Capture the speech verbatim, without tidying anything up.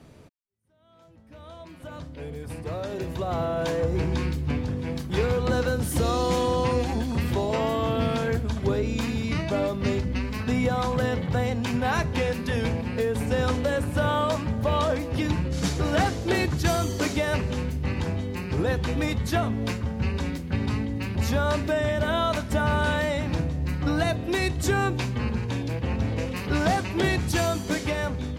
And it started to fly. You're living so far away from me. The only thing I can do is sing this song for you. Let me jump again. Let me jump. Jumping all the time. Let me jump. Let me jump again.